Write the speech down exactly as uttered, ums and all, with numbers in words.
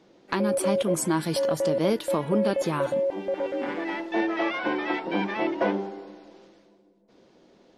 Einer Zeitungsnachricht aus der Welt vor hundert Jahren.